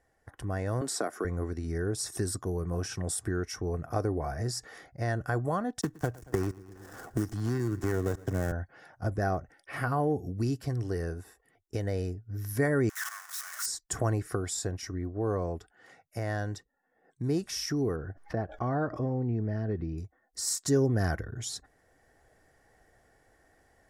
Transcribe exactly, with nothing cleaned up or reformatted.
my own suffering over the years, physical, emotional, spiritual, and otherwise. And I wanted to touch base with you, dear listener, about how we can live in a very twenty-first century world and make sure that our own humanity still matters.